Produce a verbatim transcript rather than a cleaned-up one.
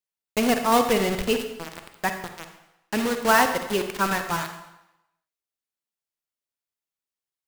They had all been impatient to expect him, and were glad that he had come at last.